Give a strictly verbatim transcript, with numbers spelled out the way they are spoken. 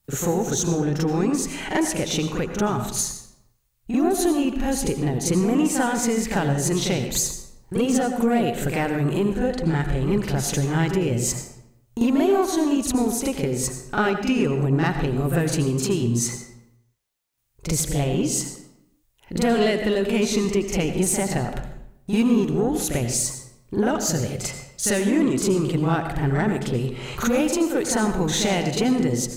four for smaller drawings and sketching quick drafts. You also need post-it notes in many sizes, colours and shapes. These are great for gathering input, mapping and clustering ideas. You may also need small stickers, ideal when mapping or voting in teams. Displays. Don't let the location dictate your setup. You need wall space, lots of it, so you and your team can work panoramically, creating, for example, shared agendas